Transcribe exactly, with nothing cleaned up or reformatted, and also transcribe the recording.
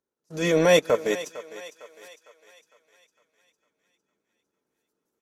What do you make of it?